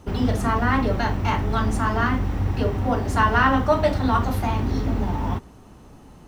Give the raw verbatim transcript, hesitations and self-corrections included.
ดีกับซาร่าเดี๋ยวแบบแอบงอนซาร่าเดี๋ยวบ่นซาร่าแล้วก็ไปทะเลาะกับแฟนอีกหมอ